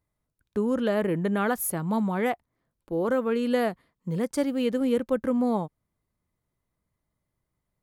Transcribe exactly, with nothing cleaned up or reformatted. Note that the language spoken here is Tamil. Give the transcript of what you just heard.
டூர்ல ரெண்டு நாளா செம மழை, போற வழில நிலச்சரிவு எதுவும் ஏற்பட்டுருமோ?